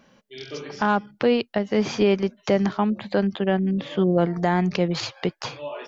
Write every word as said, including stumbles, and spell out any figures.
Ааппый ата сиэлиттэн хам тутан туран суулардаан кэбиспит